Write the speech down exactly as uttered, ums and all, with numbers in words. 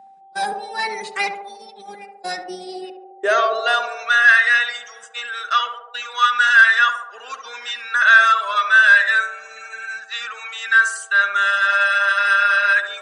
وهو الحكيم الخبير يعلم ما يلج في الأرض وما يخرج منها وما ينزل من السماء